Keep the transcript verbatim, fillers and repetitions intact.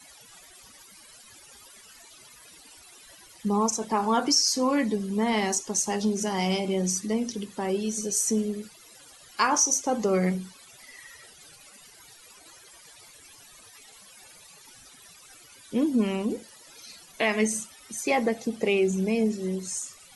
Nossa, tá um absurdo, né? As passagens aéreas dentro do país, assim, assustador. Uhum. É, mas se é daqui três meses.